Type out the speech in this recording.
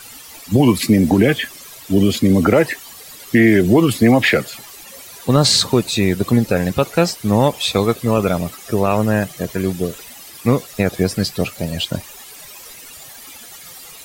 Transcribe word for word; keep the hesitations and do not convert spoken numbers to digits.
будут с ним гулять, будут с ним играть и будут с ним общаться. У нас хоть и документальный подкаст, но все как в мелодрамах. Главное – это любовь. Ну, и ответственность тоже, конечно.